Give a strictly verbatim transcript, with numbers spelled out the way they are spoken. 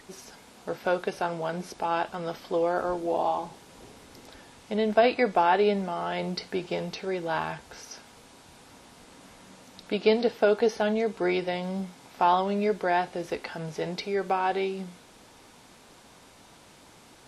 or focus on one spot on the floor or wall. And invite your body and mind to begin to relax. Begin to focus on your breathing, following your breath as it comes into your body